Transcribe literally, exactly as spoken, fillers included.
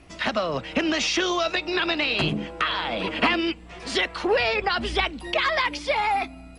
Pebble in the shoe of ignominy. I am the Queen of the Galaxy!